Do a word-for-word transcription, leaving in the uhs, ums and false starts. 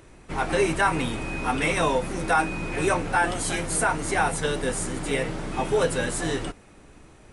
啊，可以让你啊没有负担，不用担心上下车的时间啊，或者是。